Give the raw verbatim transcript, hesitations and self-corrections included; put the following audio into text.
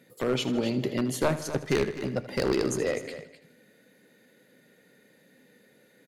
First winged insects appeared in the Paleozoic.